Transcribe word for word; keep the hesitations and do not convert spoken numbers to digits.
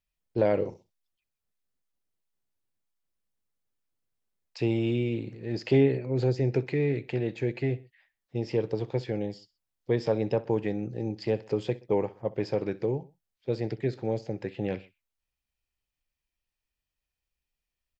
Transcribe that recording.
Claro. Sí, es que, o sea, siento que, que el hecho de que en ciertas ocasiones, pues alguien te apoye en, en cierto sector, a pesar de todo, o sea, siento que es como bastante genial.